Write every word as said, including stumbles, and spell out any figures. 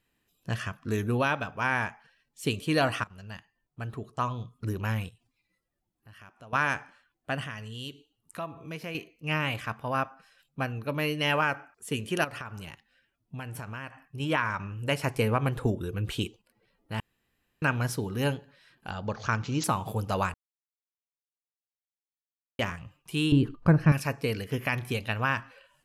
นะครับหรือดูว่าแบบว่าสิ่งที่เราทำนั้นน่ะมันถูกต้องหรือไม่นะครับแต่ว่าปัญหานี้ก็ไม่ใช่ง่ายครับเพราะว่ามันก็ไม่แน่ว่าสิ่งที่เราทำเนี่ยมันสามารถนิยามได้ชัดเจนว่ามันถูกหรือมันผิดนะนำมาสู่เรื่องเอ่อบทความชิ้นที่สองคุณตะวันอย่างที่ค่อนข้างชัดเจนเลยคือการเถียงกันว่า